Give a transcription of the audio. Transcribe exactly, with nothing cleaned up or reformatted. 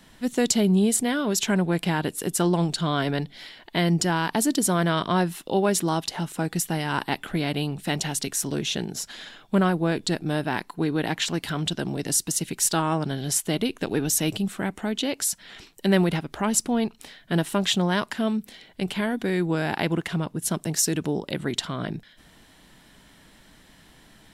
For thirteen years now, I was trying to work out, it's it's a long time. And and uh, as a designer, I've always loved how focused they are at creating fantastic solutions. When I worked at Mirvac, we would actually come to them with a specific style and an aesthetic that we were seeking for our projects. And then we'd have a price point and a functional outcome. And Caribou were able to come up with something suitable every time.